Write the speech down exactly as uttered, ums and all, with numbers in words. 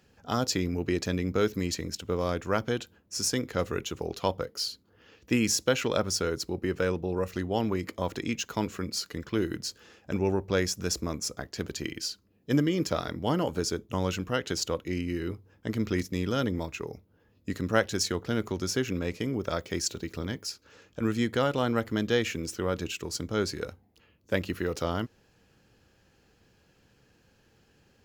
Our team will be attending both meetings to provide rapid, succinct coverage of all topics. These special episodes will be available roughly one week after each conference concludes and will replace this month's activities. In the meantime, why not visit knowledge and practice dot e u and complete an e-learning module? You can practice your clinical decision-making with our case study clinics and review guideline recommendations through our digital symposia. Thank you for your time.